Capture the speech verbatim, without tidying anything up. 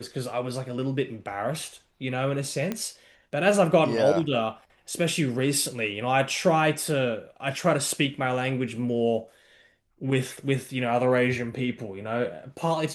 because I was like a little bit embarrassed, you know, in a sense. But as I've gotten Yeah. older, especially recently, you know, I try to I try to speak my language more with with you know other Asian people. You know, partly